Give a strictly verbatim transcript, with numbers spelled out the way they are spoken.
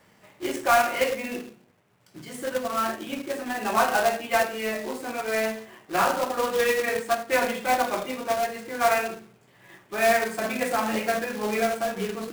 इस कारण एक दिन जिस वहाँ ईद के समय नमाज अदा की जाती है उस समय वह लाल कपड़ों जो एक सत्य और निष्ठा का प्रतीक होता है, जिसके कारण वह सभी के सामने एकत्रित हो गया, सब भीड़ को